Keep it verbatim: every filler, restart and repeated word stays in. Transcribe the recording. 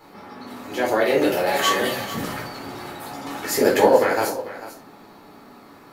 Jump right into that, actually. I see the door open. I thought